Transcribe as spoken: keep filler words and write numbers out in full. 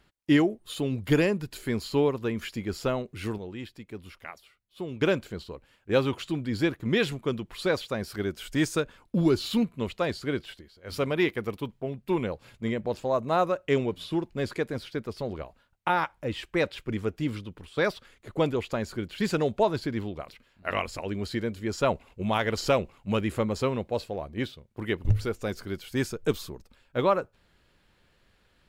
Eu sou um grande defensor da investigação jornalística dos casos. Sou um grande defensor. Aliás, eu costumo dizer que mesmo quando o processo está em segredo de justiça, o assunto não está em segredo de justiça. Essa Maria que entra tudo para um túnel, ninguém pode falar de nada, é um absurdo, nem sequer tem sustentação legal. Há aspectos privativos do processo que, quando ele está em segredo de justiça, não podem ser divulgados. Agora, se há ali um acidente de viação, uma agressão, uma difamação, eu não posso falar nisso. Porquê? Porque o processo está em segredo de justiça, absurdo. Agora,